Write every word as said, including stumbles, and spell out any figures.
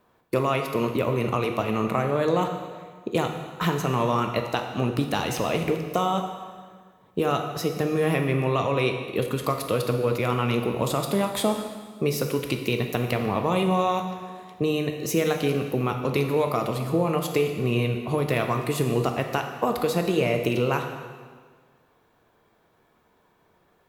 jo laihtunut ja olin alipainon rajoilla. Ja hän sanoi vaan, että mun pitäisi laihduttaa. Ja sitten myöhemmin mulla oli joskus kaksitoistavuotiaana niin kuin osastojakso, missä tutkittiin, että mikä mua vaivaa. Niin sielläkin, kun mä otin ruokaa tosi huonosti, niin hoitaja vaan kysyi multa, että ootko sä dieetillä?